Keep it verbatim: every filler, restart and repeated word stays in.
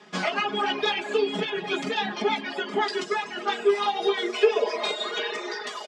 And I want to thank Sioux City for setting records and breaking records like we always do.